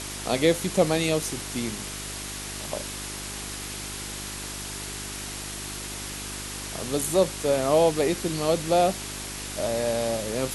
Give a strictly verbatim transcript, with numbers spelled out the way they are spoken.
انا جايب فيه تمانية وستين اهو بالظبط. يعني هو بقية المواد بقى آه يعني